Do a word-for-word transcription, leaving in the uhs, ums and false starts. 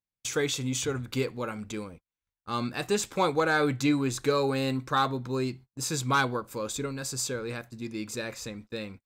illustration, you sort of get what I'm doing. Um, at this point, what I would do is go in probably, this is my workflow, so you don't necessarily have to do the exact same thing.